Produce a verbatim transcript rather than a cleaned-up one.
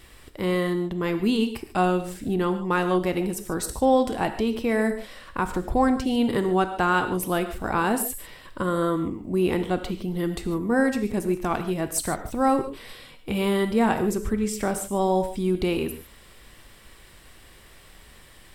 and my week of, you know, Milo getting his first cold at daycare after quarantine and what that was like for us. Um, we ended up taking him to Emerge because we thought he had strep throat. And yeah, it was a pretty stressful few days.